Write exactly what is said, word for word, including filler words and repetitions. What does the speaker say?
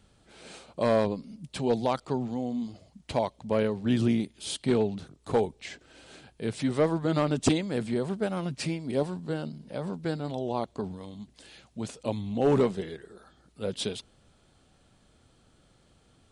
uh, to a locker room talk by a really skilled coach. If you've ever been on a team, have you ever been on a team? You ever been ever been in a locker room with a motivator that says,